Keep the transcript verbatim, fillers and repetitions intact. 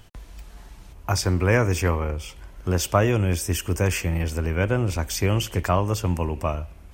Assemblea de joves: l'espai on es discuteixen i es deliberen les accions que cal desenvolupar.